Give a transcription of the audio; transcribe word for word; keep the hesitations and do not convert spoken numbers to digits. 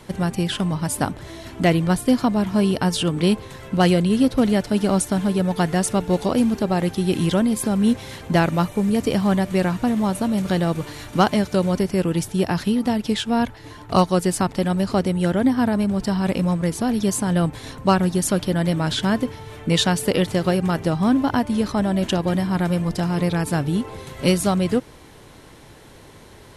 خدمت شما هستم. در این بسته خبرهایی از جمله بیانیه تولیت‌های آستان‌های مقدس و بقاع متبرکه ایران اسلامی در محکومیت اهانت به رهبر معظم انقلاب و اقدامات تروریستی اخیر در کشور، آغاز ثبت نام خادمیاران حرم مطهر امام رضا علیه السلام برای ساکنان مشهد، نشست ارتقای مداحان و ادعیه‌خوانان جوان حرم مطهر رضوی، اعزام دو